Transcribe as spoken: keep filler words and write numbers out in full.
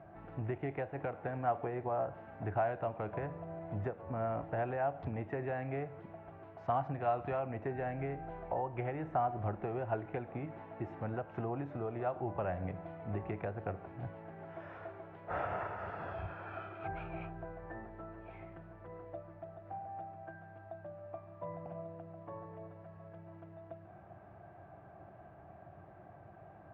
देखिए कैसे करते हैं, मैं आपको एक बार दिखा देता हूँ करके। जब पहले आप नीचे जाएंगे, सांस निकालते हुए आप नीचे जाएंगे और गहरी सांस भरते हुए हल्की हल्की इस मतलब स्लोली स्लोली आप ऊपर आएंगे। देखिए कैसे करते हैं।